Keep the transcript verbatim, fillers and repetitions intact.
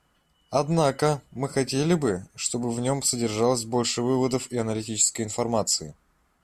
Однако мы хотели бы, чтобы в нем содержалось больше выводов и аналитической информации.